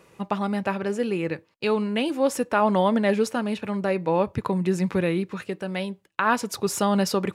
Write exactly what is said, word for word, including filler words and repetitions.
uma parlamentar brasileira. Eu nem vou citar o nome, né, justamente para não dar ibope, como dizem por aí, porque também há essa discussão, né, sobre